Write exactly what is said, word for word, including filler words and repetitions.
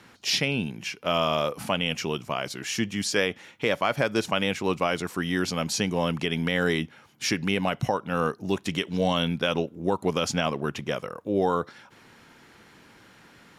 change uh, financial advisors? Should you say, hey, if I've had this financial advisor for years and I'm single and I'm getting married, should me and my partner look to get one that'll work with us now that we're together? Or